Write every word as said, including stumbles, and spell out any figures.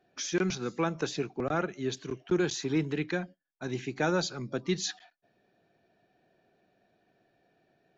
Construccions de planta circular i estructura cilíndrica edificades en petits